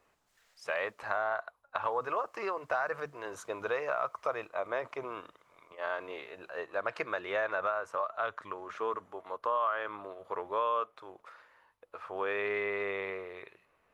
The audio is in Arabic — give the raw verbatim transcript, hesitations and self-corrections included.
ساعتها هو دلوقتي وانت عارف ان اسكندرية اكتر الاماكن، يعني ال- الاماكن مليانة بقى، سواء اكل وشرب ومطاعم وخروجات و... و...